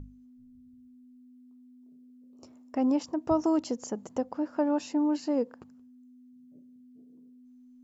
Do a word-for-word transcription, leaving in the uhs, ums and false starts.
конечно получится ты такой хороший мужик